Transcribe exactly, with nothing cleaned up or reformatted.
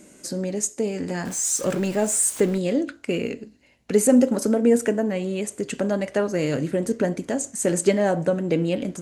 Resumir este, las hormigas de miel, que precisamente como son hormigas que andan ahí este, chupando néctar de diferentes plantitas, se les llena el abdomen de miel, entonces